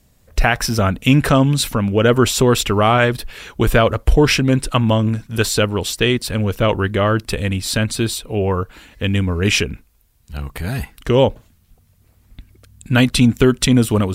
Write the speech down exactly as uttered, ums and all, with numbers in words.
taxes on incomes from whatever source derived, without apportionment among the several states, and without regard to any census or enumeration. Okay. Cool. nineteen thirteen is when it was